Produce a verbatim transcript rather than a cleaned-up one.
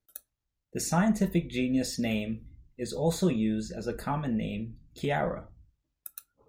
The scientific genus name is also used as a common name, Kiara.